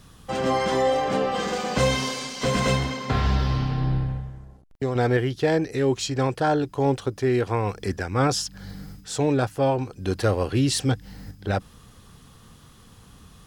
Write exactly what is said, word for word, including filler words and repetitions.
Américaine et occidentale contre Téhéran et Damas sont la forme de terrorisme la